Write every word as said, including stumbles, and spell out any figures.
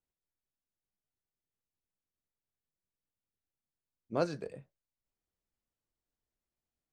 マジで？